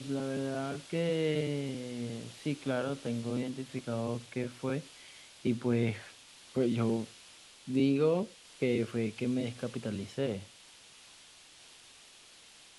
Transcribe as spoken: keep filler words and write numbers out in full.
La verdad que sí, claro, tengo identificado qué fue y pues, pues yo digo que fue que me descapitalicé.